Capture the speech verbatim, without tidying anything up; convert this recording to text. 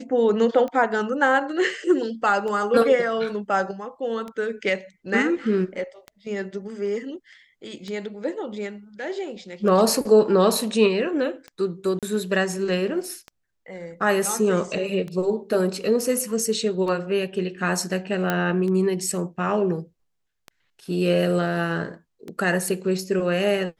tipo, não estão pagando nada, né? Não pagam Não. aluguel, não pagam uma conta, que é, né? Uhum. É todo dinheiro do governo. E dinheiro do governo, não, dinheiro da gente, né? Que a gente Nosso, go- nosso dinheiro, né? Do, todos os brasileiros. é. Ai, assim, Nossa, ó, isso é é. revoltante. Eu não sei se você chegou a ver aquele caso daquela menina de São Paulo, que ela, o cara sequestrou ela,